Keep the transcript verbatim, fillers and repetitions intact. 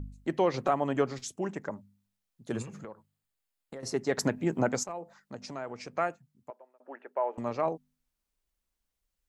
И тоже там он идет же с пультиком, телесуфлер. Mm-hmm. Я себе текст напи- написал, начинаю его читать, потом на пульте паузу нажал.